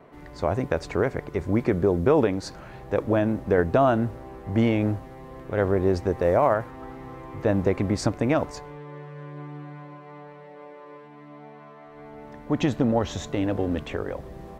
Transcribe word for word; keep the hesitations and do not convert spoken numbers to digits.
So I think that's terrific. If we could build buildings that when they're done being whatever it is that they are, then they can be something else. Which is the more sustainable material?